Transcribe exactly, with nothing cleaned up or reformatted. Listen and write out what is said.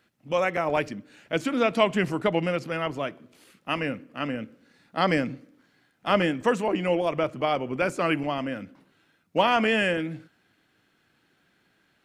Well, that guy liked him. As soon as I talked to him for a couple of minutes, man, I was like, I'm in, I'm in, I'm in, I'm in. First of all, you know a lot about the Bible, but that's not even why I'm in. Why I'm in